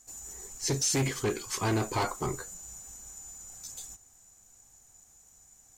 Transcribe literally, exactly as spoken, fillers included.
sitzt Siegfried auf einer Parkbank.